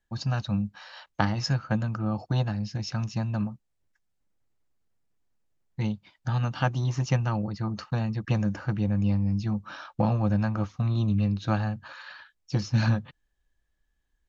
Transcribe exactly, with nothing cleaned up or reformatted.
我是那种白色和那个灰蓝色相间的嘛。对，然后呢，他第一次见到我就突然就变得特别的粘人，就往我的那个风衣里面钻，就是